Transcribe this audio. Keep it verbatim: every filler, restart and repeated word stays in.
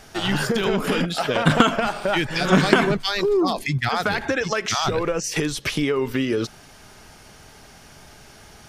You still clinched it. Dude, that's why he went by himself. He got it. The fact that it like showed us his P O V is